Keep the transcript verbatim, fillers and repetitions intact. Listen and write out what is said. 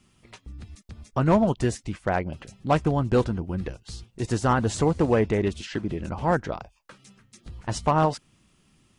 A normal disk defragmenter, like the one built into Windows, is designed to sort the way data is distributed in a hard drive. As files